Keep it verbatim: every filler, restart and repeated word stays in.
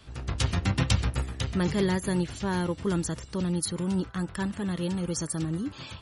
Mankalaza ny faharoapolo amby zato taona nijoroany ny ankany fanarenana ireo zazamani